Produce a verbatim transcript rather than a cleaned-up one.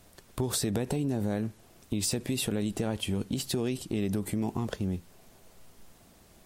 Pour ses batailles navales, il s'appuie sur la littérature historique et les documents imprimés.